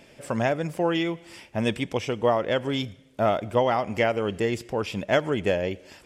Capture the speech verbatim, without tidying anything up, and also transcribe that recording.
from heaven for you, and the people shall go out every uh, go out and gather a day's portion every day,